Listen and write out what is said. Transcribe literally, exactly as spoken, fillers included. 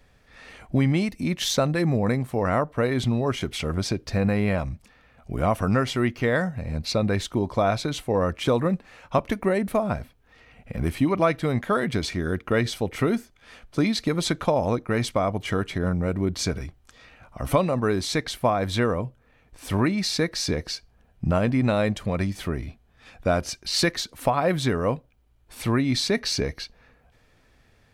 We meet each Sunday morning for our praise and worship service at ten a.m. We offer nursery care and Sunday school classes for our children up to grade five. And if you would like to encourage us here at Graceful Truth, please give us a call at Grace Bible Church here in Redwood City. Our phone number is six five zero, three six six, nine nine two three. That's six five zero, three six six,